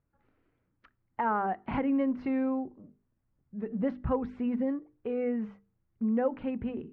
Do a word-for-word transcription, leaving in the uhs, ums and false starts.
uh, heading into th- this postseason is no K P.